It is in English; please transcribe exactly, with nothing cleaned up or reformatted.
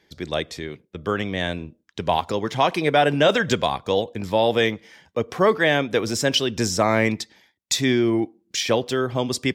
we'd like to, the Burning Man debacle. We're talking about another debacle involving a program that was essentially designed to shelter homeless people